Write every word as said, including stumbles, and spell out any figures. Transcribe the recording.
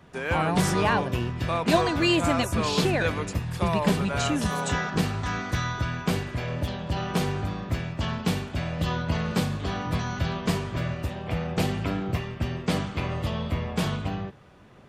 our own reality. The only reason that we share it is because we choose to.